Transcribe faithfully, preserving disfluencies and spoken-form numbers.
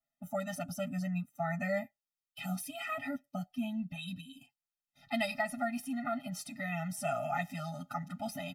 before this episode goes any farther, Kelsey had her fucking baby. I know you guys have already seen it on Instagram, so I feel comfortable saying